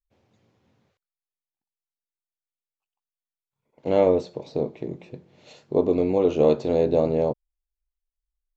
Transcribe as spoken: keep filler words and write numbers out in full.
Ah ouais, c'est pour ça, ok, ok. Ouais, bah même moi, là, j'ai arrêté l'année dernière.